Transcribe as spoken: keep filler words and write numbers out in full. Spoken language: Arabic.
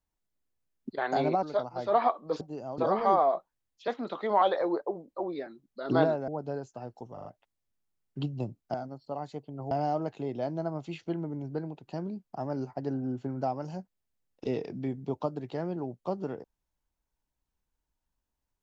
انا يعني بقى بص- على حاجه، بصراحه بس دي او الاول. بصراحه شايف ان تقييمه عالي قوي قوي قوي يعني لا بامانه. لا، هو ده اللي يستحقه فعلا جدا. انا الصراحه شايف ان هو، انا اقول لك ليه، لان انا ما فيش فيلم بالنسبه لي متكامل عمل الحاجه اللي الفيلم ده عملها، إيه، ب- بقدر كامل وبقدر